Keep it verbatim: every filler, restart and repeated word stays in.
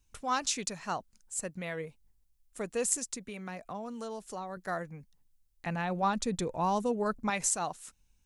"I want you to help," said Mary, "for this is to be my own little flower garden, and I want to do all the work myself.